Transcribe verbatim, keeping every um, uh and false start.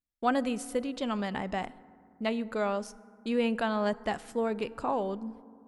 One of these city gentlemen, I bet. Now you girls, you ain't gonna let that floor get cold.